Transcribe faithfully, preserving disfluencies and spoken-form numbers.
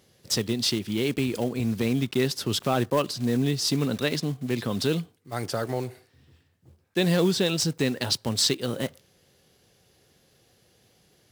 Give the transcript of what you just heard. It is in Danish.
Tendenschef i A B og en vanlig gæst hos Kvartibolt, nemlig Simon Andresen. Velkommen til. Mange tak, Morten. Den her udsendelse, den er sponsoreret af